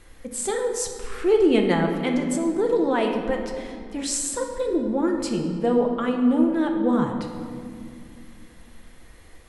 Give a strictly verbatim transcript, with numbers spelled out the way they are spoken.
It sounds pretty enough, and it's a little like, but there's something wanting, though I know not what.